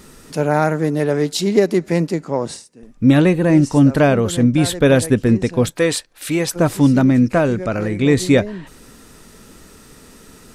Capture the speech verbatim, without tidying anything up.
Me alegra encontraros en vísperas de Pentecostés, fiesta fundamental para la Iglesia,